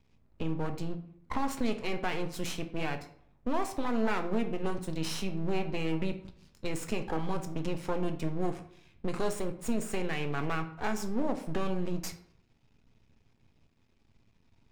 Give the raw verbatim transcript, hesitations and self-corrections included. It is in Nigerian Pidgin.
im body come sneak enter into shipyard. One small lamb wey belong to the sheep wey dem rip im skin comot begin follow the wolf because im think say na im mama. As wolf don lead